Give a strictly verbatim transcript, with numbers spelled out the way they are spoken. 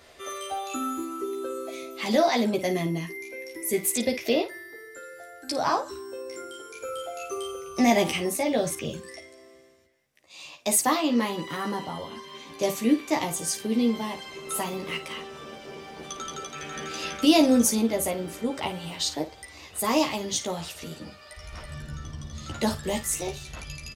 Hallo alle miteinander. Sitzt ihr bequem? Du auch? Na, dann kann es ja losgehen. Es war einmal ein armer Bauer, der pflügte, als es Frühling war, seinen Acker. Wie er nun so hinter seinem Pflug einherschritt, sah er einen Storch fliegen. Doch plötzlich